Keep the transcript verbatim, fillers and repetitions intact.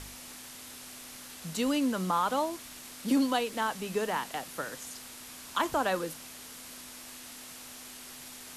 Doing the model, you might not be good at at first. I thought I was